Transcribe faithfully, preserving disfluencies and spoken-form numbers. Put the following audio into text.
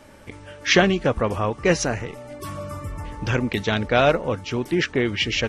शनि का प्रभाव कैसा है? धर्म के जानकार और ज्योतिष के विशेषज्ञ